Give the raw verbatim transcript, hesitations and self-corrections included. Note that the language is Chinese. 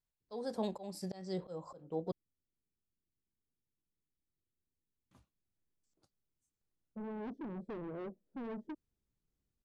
都是同公司，但是会有很多不。嗯，是是是是